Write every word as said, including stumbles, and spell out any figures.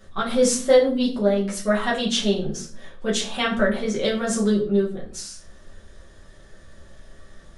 On his thin, weak legs were heavy chains, which hampered his irresolute movements.